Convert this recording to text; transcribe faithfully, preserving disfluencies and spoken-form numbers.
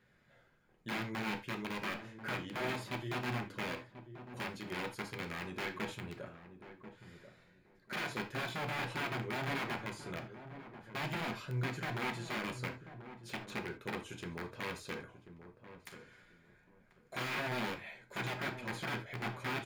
이국민의 피부로가 그 이달 세계 일부터 관직이 없어서는 아니 될 것입니다. 그래서 대신에 하나님 의논하고 했으나 의견은 한 가지로 모이지 않아서 직책을 돌아주지 못하였어요. 과거에 구작의 벼슬을 회복하여